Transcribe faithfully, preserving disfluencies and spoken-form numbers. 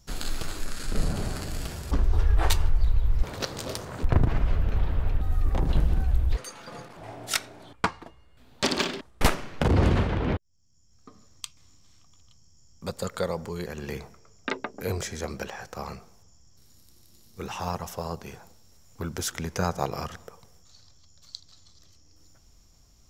بتذكر أبوي قال لي امشي جنب الحيطان والحارة فاضية والبسكليتات على الأرض.